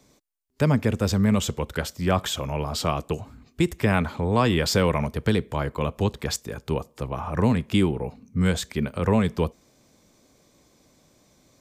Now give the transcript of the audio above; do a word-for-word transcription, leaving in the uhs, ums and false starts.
Tämänkertaisen Menossa podcast-jaksoon ollaan saatu pitkään lajia seurannut ja pelipaikoilla podcastia tuottava Roni Kiuru, myöskin Roni tuot